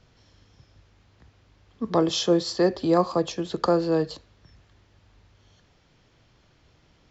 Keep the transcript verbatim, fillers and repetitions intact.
большой сет я хочу заказать